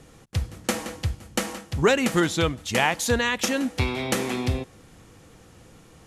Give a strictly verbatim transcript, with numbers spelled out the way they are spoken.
Ready for some Jackson action?